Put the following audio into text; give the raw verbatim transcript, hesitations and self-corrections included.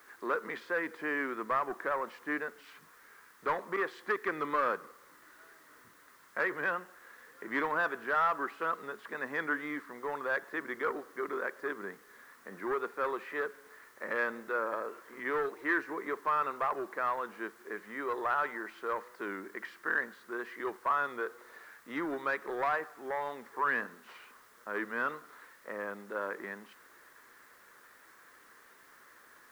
Let me say to the Bible college students, don't be a stick in the mud. Amen. If you don't have a job or something that's going to hinder you from going to the activity, go go to the activity. Enjoy the fellowship. And uh, you'll here's what you'll find in Bible college. If, if you allow yourself to experience this, you'll find that you will make lifelong friends. Amen. And uh, in